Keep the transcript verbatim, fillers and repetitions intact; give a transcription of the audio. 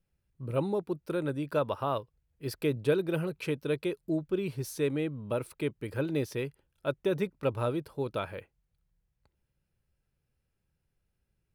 ब्रह्मपुत्र नदी का बहाव इसके जलग्रहण क्षेत्र के ऊपरी हिस्से में बर्फ के पिघलने से अत्यधिक प्रभावित होता है।